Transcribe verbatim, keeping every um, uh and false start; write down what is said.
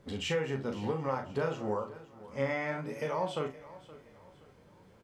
It shows you that Luminok does work, and it also